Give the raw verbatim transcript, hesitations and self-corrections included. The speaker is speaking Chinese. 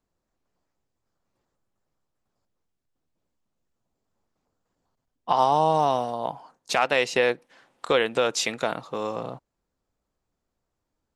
哦，夹带一些个人的情感和